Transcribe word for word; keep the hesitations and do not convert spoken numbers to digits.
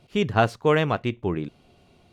সি ধাচকৰে মাটিত পৰিল